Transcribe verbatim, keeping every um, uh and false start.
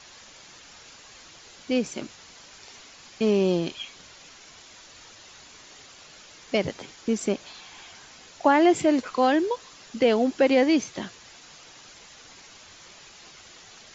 Dice, eh, espérate, dice, ¿cuál es el colmo de un periodista?